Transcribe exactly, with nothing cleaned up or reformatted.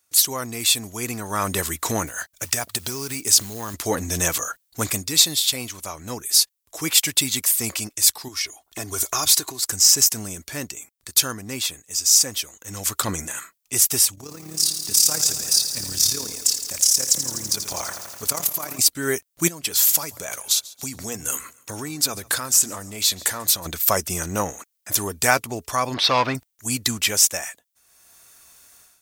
To our nation waiting around every corner, adaptability is more important than ever. When conditions change without notice, quick strategic thinking is crucial. And with obstacles consistently impending, determination is essential in overcoming them. It's this willingness, decisiveness, and resilience that sets Marines apart. With our fighting spirit, we don't just fight battles, we win them. Marines are the constant our nation counts on to fight the unknown. And through adaptable problem solving, we do just that.